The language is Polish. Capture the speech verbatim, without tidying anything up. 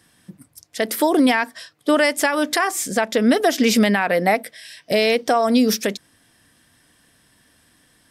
przetwórniach, które cały czas, za czym my weszliśmy na rynek, to oni już przecież